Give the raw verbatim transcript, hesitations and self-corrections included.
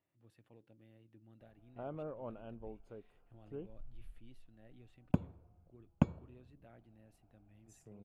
Você falou também aí do mandarim, né? Hammer on anvil take. É uma língua difícil, né? E eu sempre tive curiosidade, né? Assim também. Você Sim.